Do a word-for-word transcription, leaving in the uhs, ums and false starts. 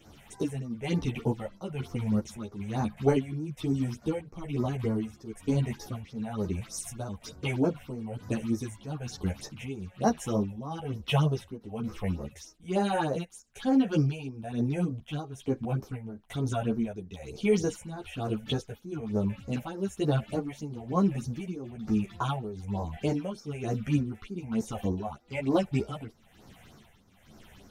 is an advantage over other frameworks like React, where you need to use third-party libraries to expand its functionality. Svelte, a web framework that uses JavaScript. Gee, that's a lot of JavaScript web frameworks. Yeah, it's kind of a meme that a new JavaScript web framework comes out every other day. Here's a snapshot of just a few of them, and if I listed out every single one, this video would be hours long, and mostly I'd be repeating myself a lot. And like the other